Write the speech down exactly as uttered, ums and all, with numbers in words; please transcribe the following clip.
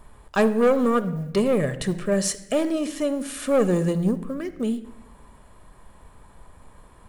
I will not dare to press anything further than you permit me.